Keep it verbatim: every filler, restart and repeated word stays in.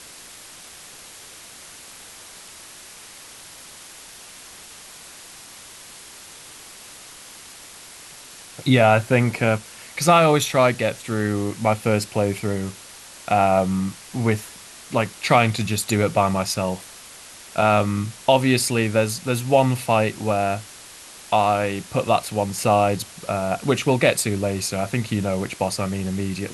Yeah, I think because uh, I always try to get through my first playthrough um, with like trying to just do it by myself. Um, obviously, there's there's one fight where I put that to one side, uh, which we'll get to later. I think you know which boss I mean immediately.